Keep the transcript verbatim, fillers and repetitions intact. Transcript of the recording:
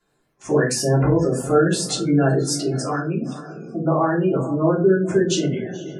For example, the First United States Army and the Army of Northern Virginia.